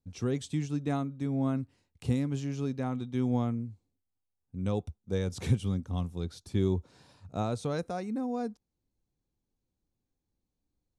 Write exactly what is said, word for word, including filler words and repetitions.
Drake's usually down to do one. Cam is usually down to do one. Nope, they had scheduling conflicts too. Uh, so I thought, you know what?